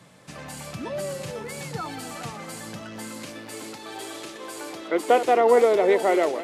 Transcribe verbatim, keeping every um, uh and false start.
El tatarabuelo de las viejas del agua.